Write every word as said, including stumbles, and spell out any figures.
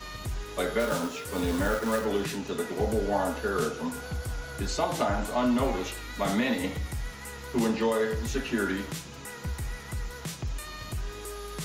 by veterans from the American Revolution to the global war on terrorism is sometimes unnoticed by many who enjoy the security